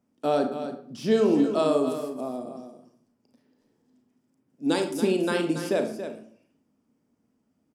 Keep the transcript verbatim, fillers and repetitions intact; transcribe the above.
uh, June of uh, nineteen ninety-seven.